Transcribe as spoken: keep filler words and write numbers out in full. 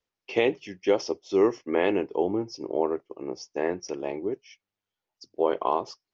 Can't you just observe men and omens in order to understand their language? the boy asked.